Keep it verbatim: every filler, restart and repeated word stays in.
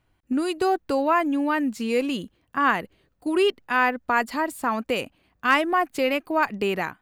ᱱᱩᱭ ᱫᱚ ᱛᱚᱣᱟ ᱧᱩᱣᱟᱱ ᱡᱤᱭᱟᱹᱞᱤ ᱟᱨ ᱠᱩᱬᱤᱫ ᱟᱨ ᱯᱟᱡᱷᱟᱲ ᱥᱟᱣᱛᱮ ᱟᱭᱢᱟ ᱪᱮᱬᱮ ᱠᱚᱣᱟᱜ ᱰᱮᱨᱟ ᱾